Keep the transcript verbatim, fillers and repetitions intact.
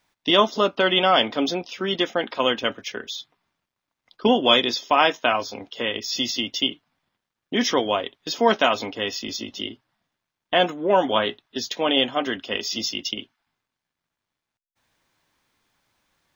The L F L E D thirty-nine comes in three different color temperatures. Cool white is five thousand K C C T. Neutral white is four thousand K C C T. And warm white is twenty-eight hundred K C C T.